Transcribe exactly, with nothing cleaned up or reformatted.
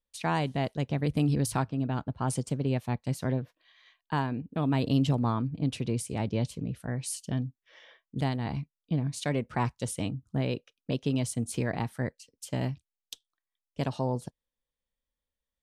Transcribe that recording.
stride, but like everything he was talking about, the positivity effect, I sort of, um, well, my angel mom introduced the idea to me first. And then I, you know, started practicing, like making a sincere effort to get a hold